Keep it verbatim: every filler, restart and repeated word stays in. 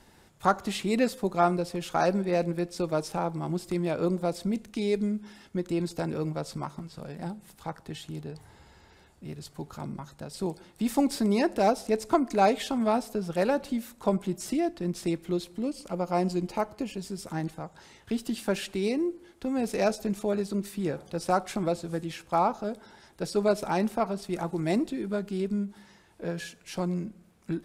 Praktisch jedes Programm, das wir schreiben werden, wird sowas haben. Man muss dem ja irgendwas mitgeben, mit dem es dann irgendwas machen soll. Ja? Praktisch jede, jedes Programm macht das. So, wie funktioniert das? Jetzt kommt gleich schon was, das ist relativ kompliziert in C plus plus, aber rein syntaktisch ist es einfach. Richtig verstehen tun wir es erst in Vorlesung vier. Das sagt schon was über die Sprache, dass sowas Einfaches wie Argumente übergeben äh, schon